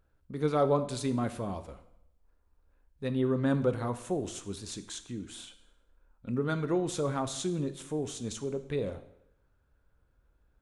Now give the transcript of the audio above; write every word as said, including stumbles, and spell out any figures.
"Because I want to see my father." Then he remembered how false was this excuse, and remembered also how soon its falseness would appear.